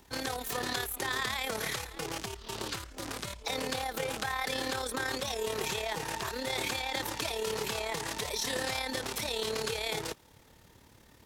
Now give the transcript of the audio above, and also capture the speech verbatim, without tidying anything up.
known for my style, and everybody knows my name here. I'm the head of game here, pleasure and the pain, yeah.